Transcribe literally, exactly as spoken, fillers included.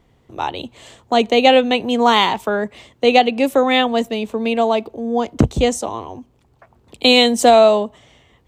somebody. Like, they got to make me laugh, or they got to goof around with me for me to, like, want to kiss on them. And so